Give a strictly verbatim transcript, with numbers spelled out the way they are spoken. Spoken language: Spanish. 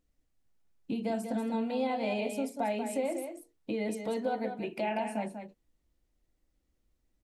y gastronomía de esos países y después lo replicaras aquí.